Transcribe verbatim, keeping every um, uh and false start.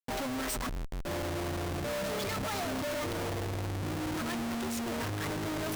ました。君の声を聞くだけで、変わった景色が体を